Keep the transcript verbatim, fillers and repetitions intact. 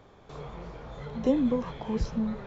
дым был вкусный